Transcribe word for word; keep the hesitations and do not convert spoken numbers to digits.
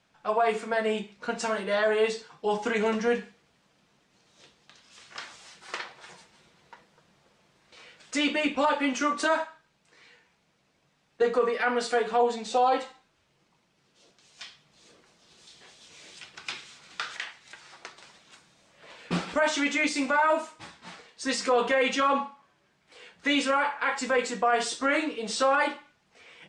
away from any contaminated areas, or three hundred. D B pipe interrupter. They've got the atmospheric holes inside. Pressure reducing valve. So this has got a gauge on. These are activated by a spring inside.